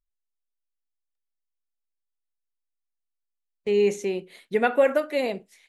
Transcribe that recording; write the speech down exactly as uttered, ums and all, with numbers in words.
Sí, sí. Yo me acuerdo que